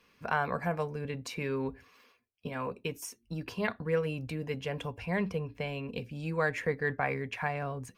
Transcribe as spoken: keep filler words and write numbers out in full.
um, or kind of alluded to, you know, it's, you can't really do the gentle parenting thing if you are triggered by your child's